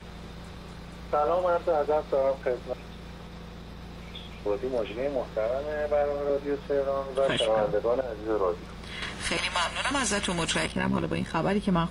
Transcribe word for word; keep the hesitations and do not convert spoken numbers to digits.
سلام عرض ادب دارم خدمت رادیو ماجینه محترم برنامه رادیو تهران و شنوندگان عزیز رادیو. خیلی ممنونم ازتون، متشکرم. حالا با این خبری که من